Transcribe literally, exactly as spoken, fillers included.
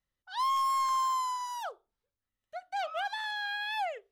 ตั้งแต่เมื่อไหร่